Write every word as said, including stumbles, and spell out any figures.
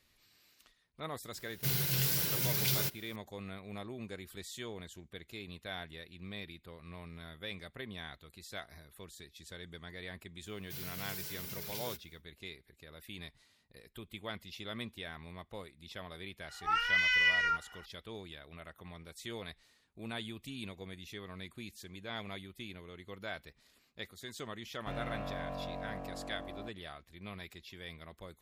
La nostra scaletta tra poco partiremo con una lunga riflessione sul perché in Italia il merito non venga premiato. Chissà, forse ci sarebbe magari anche bisogno di un'analisi antropologica, perché, perché alla fine eh, tutti quanti ci lamentiamo, ma poi diciamo la verità, se riusciamo a trovare una scorciatoia, una raccomandazione, un aiutino, come dicevano nei quiz, mi dà un aiutino, ve lo ricordate? Ecco, se insomma riusciamo ad arrangiarci anche a scapito degli altri, non è che ci vengano poi